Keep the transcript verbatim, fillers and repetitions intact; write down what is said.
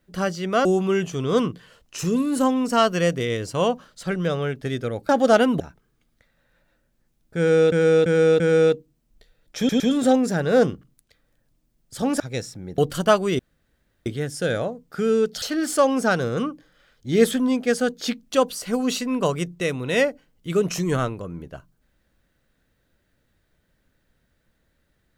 하지만 도움을 주는 준성사들에 대해서 설명을 드리도록 하보다는 그, 그, 그 준, 준성사는 성사하겠습니다. 못하다고 얘기했어요. 그 칠성사는 예수님께서 직접 세우신 거기 때문에 이건 중요한 겁니다.